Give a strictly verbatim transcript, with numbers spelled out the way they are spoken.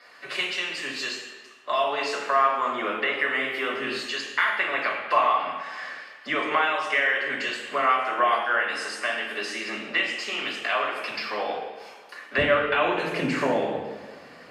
Kitchens, who's just always a problem. You have Baker Mayfield, who's just acting like a bum. You have Myles Garrett, who just went off the rocker and is suspended for the season. This team is out of control. They are out of control.